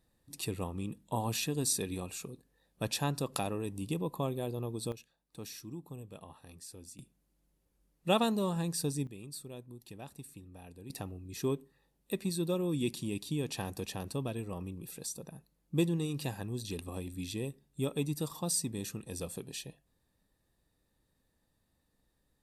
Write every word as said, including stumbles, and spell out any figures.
که رامین عاشق سریال شد و چند تا قرار دیگه با کارگردانا گذاشت تا شروع کنه به آهنگسازی. روند آهنگسازی به این صورت بود که وقتی فیلم برداری تموم میشد، اپیزودا رو یکی یکی یا چند تا چند تا برای رامین میفرستادن، بدون اینکه هنوز جلوه‌های ویژه یا ادیت خاصی بهشون اضافه بشه.